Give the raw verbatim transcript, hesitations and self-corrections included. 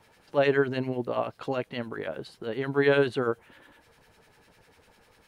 later, then we'll uh, collect embryos. The embryos are